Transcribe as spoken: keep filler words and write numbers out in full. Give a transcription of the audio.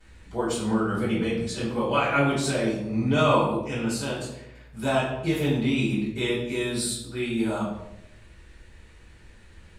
Reports of the murder of any babies, end quote. Well, I would say no, in the sense that if indeed it is the uh,